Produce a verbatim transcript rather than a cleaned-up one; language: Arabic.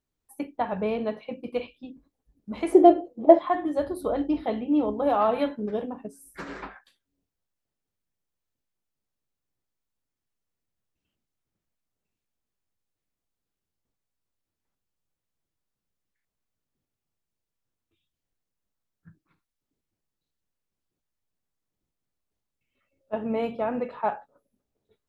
حاسك تعبانه تحبي تحكي. بحس ده ده في حد ذاته سؤال بيخليني والله اعيط من غير ما احس. فهماكي، عندك حق.